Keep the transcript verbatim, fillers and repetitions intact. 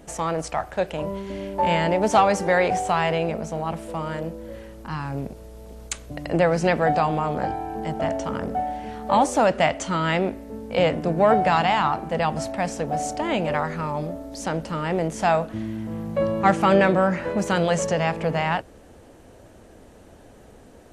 on and start cooking. And it was always very exciting. It was a lot of fun. Um, there was never a dull moment at that time. Also at that time, it, the word got out that Elvis Presley was staying at our home sometime, and so our phone number was unlisted after that.